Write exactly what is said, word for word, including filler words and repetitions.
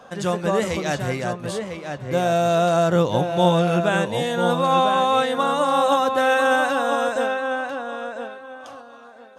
جامعه هیئت هیئت میشه. در ام البنین وای مادر